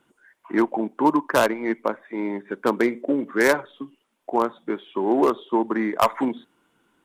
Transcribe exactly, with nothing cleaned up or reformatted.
Eu, com todo carinho e paciência, também converso com as pessoas sobre a função